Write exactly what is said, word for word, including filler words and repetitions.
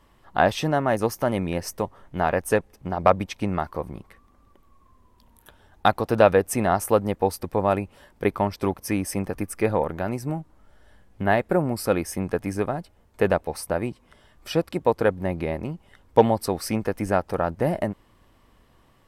A ešte nám aj zostane miesto na recept na babičkin makovník. Ako teda vedci následne postupovali pri konštrukcii syntetického organizmu? Najprv museli syntetizovať, teda postaviť, všetky potrebné gény pomocou syntetizátora dé en á.